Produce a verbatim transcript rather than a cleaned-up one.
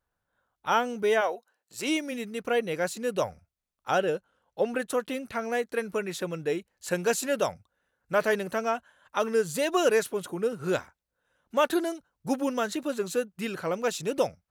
आं बेयाव जि मिनिटनिफ्राय नेगासिनो दं आरो अमृतसरथिं थांनाय ट्रेनफोरनि सोमोन्दै सोंगासिनो दं, नाथाय नोंथाङा आंनो जेबो रेसप'न्सखौनो होआ। माथो नों गुबुन मानसिफोरजोंसो डिल खालामगासिनो दं!